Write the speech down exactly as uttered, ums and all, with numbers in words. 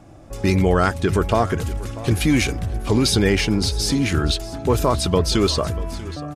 Being more active or talkative, confusion, hallucinations, seizures, or thoughts about suicide.